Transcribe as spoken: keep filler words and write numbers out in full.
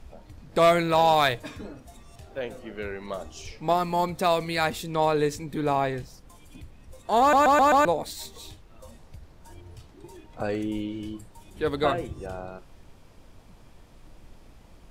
Don't lie. Thank you very much. My mom told me I should not listen to liars. I'm lost. I... You have a gun? I, uh...